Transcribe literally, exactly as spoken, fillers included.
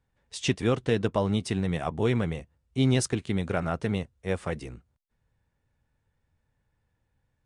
с четвертой дополнительными обоймами и несколькими гранатами эф один.